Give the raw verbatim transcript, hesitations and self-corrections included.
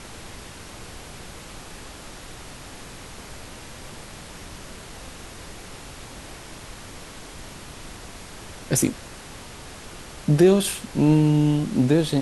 Assim, Deus, hum, Deus